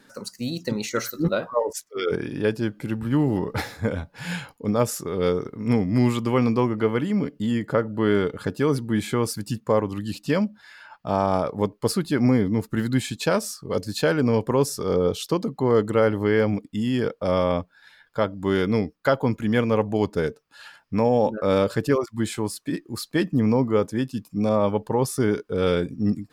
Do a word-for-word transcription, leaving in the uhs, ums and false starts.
там, с кредитами, еще что-то, да? Пожалуйста, я тебя перебью. У нас, ну, мы уже довольно долго говорим, и как бы хотелось бы еще осветить пару других тем. А вот, по сути, мы, ну, в предыдущий час отвечали на вопрос, что такое Graal ви эм и а, как бы, ну, как он примерно работает. Но да. э, хотелось бы еще успе- успеть немного ответить на вопросы, э,